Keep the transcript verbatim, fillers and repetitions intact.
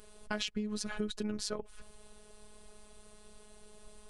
Ashby was a host in himself.